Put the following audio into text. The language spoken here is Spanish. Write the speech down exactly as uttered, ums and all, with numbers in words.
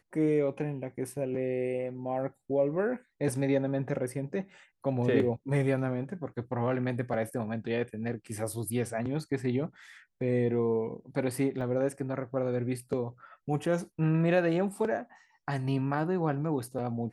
que otra en la que sale Mark Wahlberg es medianamente reciente, como Sí. digo, medianamente, porque probablemente para este momento ya de tener quizás sus diez años, qué sé yo, pero, pero sí, la verdad es que no recuerdo haber visto muchas. Mira, de ahí en fuera, animado igual me gustaba mucho.